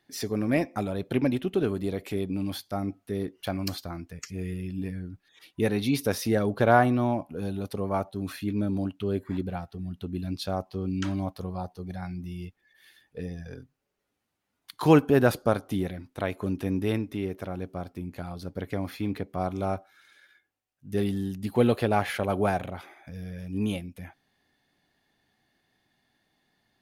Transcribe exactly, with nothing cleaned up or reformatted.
Secondo me, allora, prima di tutto devo dire che nonostante, cioè nonostante eh, il, il regista sia ucraino, eh, l'ho trovato un film molto equilibrato, molto bilanciato, non ho trovato grandi eh, colpe da spartire tra i contendenti e tra le parti in causa, perché è un film che parla del, di quello che lascia la guerra, eh, niente.